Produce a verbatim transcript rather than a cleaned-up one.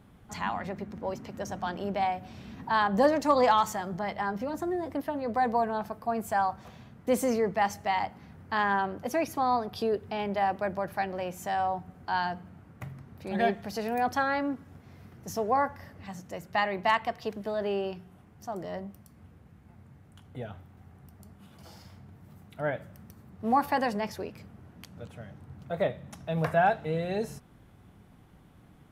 towers. You know, people always pick those up on eBay. Um, those are totally awesome, but um, if you want something that can fit on your breadboard and off a coin cell, this is your best bet. Um, it's very small and cute and uh, breadboard friendly, so uh, if you okay. need precision real time, this will work. It has this battery backup capability. It's all good. Yeah. All right. More feathers next week. That's right. Okay, and with that is